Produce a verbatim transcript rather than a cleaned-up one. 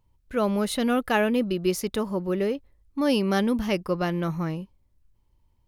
প্ৰমোশ্যনৰ কাৰণে বিবেচিত হ'বলৈ মই ইমানো ভাগ্যৱান নহয়।